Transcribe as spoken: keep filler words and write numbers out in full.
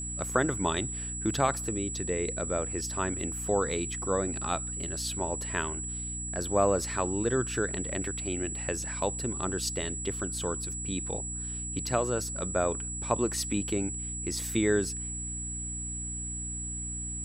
a friend of mine who talks to me today about his time in four H growing up in a small town, as well as how literature and entertainment has helped him understand different sorts of people. He tells us about public speaking, his fears,